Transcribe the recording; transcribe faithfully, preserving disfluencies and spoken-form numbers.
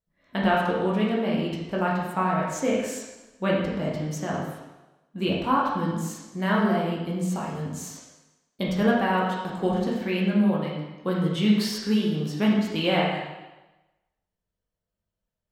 and after ordering a maid to light a fire at six, went to bed himself. The apartments now lay in silence, until about a quarter to three in the morning, when the Duke's screams rent the air.